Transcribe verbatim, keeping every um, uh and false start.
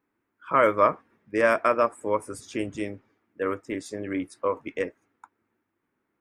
However, there are other forces changing the rotation rate of the Earth.